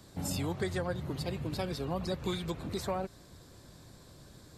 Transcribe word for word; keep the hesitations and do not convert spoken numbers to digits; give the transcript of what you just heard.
Si vous pouvez dire, ça pose beaucoup de questions.